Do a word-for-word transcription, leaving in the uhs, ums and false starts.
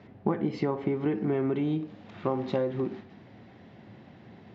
What is your favorite memory from childhood?